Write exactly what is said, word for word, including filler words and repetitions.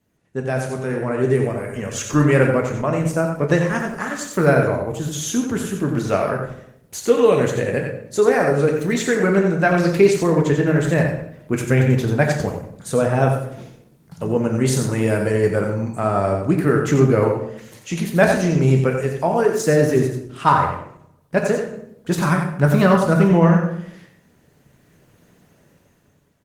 that that's what they want to do. They want to, you know, screw me out of a bunch of money and stuff, but they haven't asked for that at all, which is super, super bizarre. Still don't understand it. So yeah, there's like three straight women that that was the case for, which I didn't understand, which brings me to the next point. So I have a woman recently, uh, maybe about a uh, week or two ago, she keeps messaging me, but it, all it says is hi. That's it. Just hi. Nothing else, nothing more.